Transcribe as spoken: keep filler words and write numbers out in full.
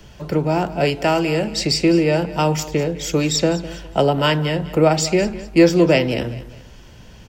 Pot trobar a Itàlia, Sicília, Àustria, Suïssa, Alemanya, Croàcia i Eslovènia.